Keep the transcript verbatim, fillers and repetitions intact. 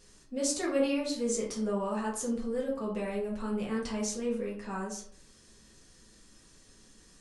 Mister Whittier's visit to Lowell had some political bearing upon the anti-slavery cause.